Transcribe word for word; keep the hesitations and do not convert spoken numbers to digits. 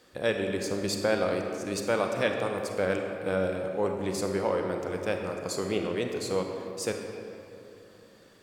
är det liksom, vi spelar ett, vi spelar ett helt annat spel eh, och liksom vi har ju mentaliteten att alltså vinner vi inte så sätt,